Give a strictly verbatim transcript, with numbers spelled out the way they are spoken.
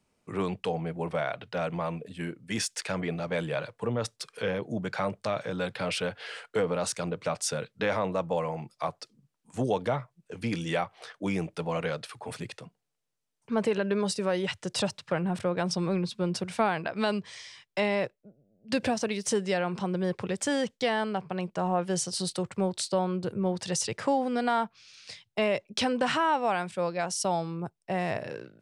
runt om i vår värld där man ju visst kan vinna väljare på de mest eh, obekanta eller kanske överraskande platser. Det handlar bara om att våga, vilja och inte vara rädd för konflikten. Matilda, du måste ju vara jättetrött på den här frågan som ungdomsförbundsordförande. Men eh, du pratade ju tidigare om pandemipolitiken, att man inte har visat så stort motstånd mot restriktionerna. Eh, kan det här vara en fråga som, eh,